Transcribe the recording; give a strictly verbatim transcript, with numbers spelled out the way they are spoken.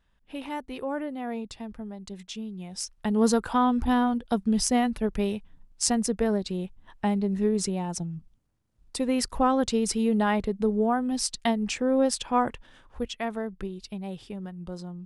He had the ordinary temperament of genius, and was a compound of misanthropy, sensibility, and enthusiasm. To these qualities he united the warmest and truest heart which ever beat in a human bosom.